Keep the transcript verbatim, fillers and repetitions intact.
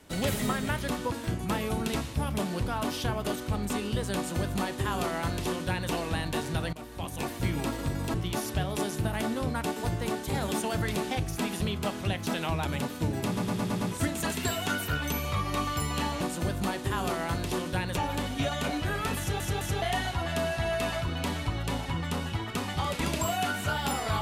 With my magic book, my only problem with I'll shower those clumsy lizards with my power until dinosaur land is nothing but fossil fuel. These spells is that I know not what they tell, so every hex leaves me perplexed and all I'm in fool. Princess Doves, with my power until dinosaur land. You're not so, so, so. All your words are